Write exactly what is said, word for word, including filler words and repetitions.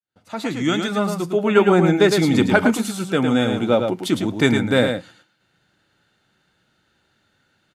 사실 유현진 선수도 뽑으려고 했는데 지금 이제 팔꿈치 수술 때문에 우리가 뽑지 못했는데